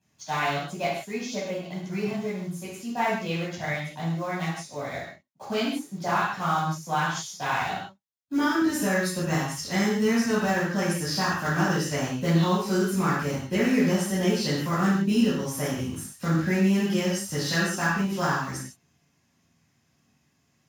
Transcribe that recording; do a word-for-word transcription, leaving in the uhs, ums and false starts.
style to get free shipping and three hundred sixty-five day returns on your next order. Quince.com slash style. Mom deserves the best, and there's no better place to shop for Mother's Day than Whole Foods Market. They're your destination for unbeatable savings, from premium gifts to show-stopping flowers.